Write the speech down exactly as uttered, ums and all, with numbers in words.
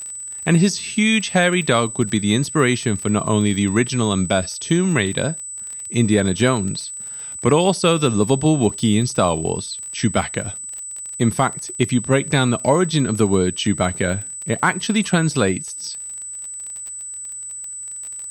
And his huge hairy dog would be the inspiration for not only the original and best Tomb Raider, Indiana Jones, but also the lovable Wookiee in Star Wars, Chewbacca. In fact, if you break down the origin of the word Chewbacca, it actually translates